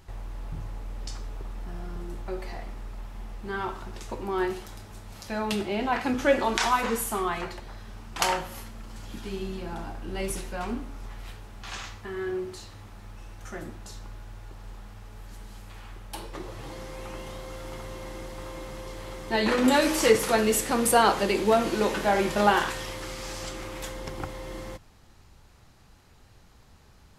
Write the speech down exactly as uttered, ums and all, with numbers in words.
Um, okay, now I have to put my film in. I can print on either side of the uh, laser film and print. Now you'll notice when this comes out that it won't look very black.